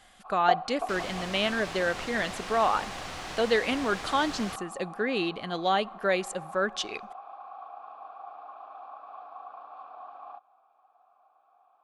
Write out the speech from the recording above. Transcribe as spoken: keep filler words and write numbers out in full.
God differed in the manner of their appearance abroad, though their inward consciences agreed in a like grace of virtue.